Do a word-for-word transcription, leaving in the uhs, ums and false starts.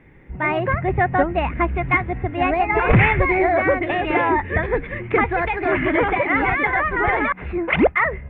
いっぱいスクショ撮ってハッシュタグつぶやけてハッシュタグつぶやけて